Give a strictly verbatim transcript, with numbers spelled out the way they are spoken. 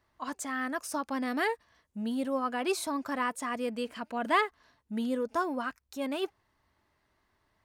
अचानक सपनामा मेरो अगाडि शङ्कराचार्य देखा पर्दा मेरो त वाक्य नै